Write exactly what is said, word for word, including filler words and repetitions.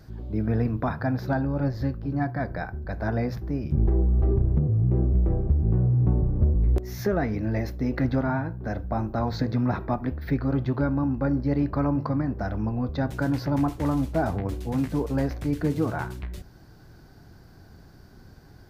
Dilimpahkan selalu rezekinya kakak, kata Lesti. Selain Lesti Kejora, terpantau sejumlah publik figur juga membanjiri kolom komentar mengucapkan selamat ulang tahun untuk Lesti Kejora.